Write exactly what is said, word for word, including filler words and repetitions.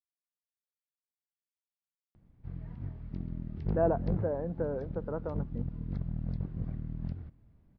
لا لا، انت انت انت ثلاثة وانا اتنين.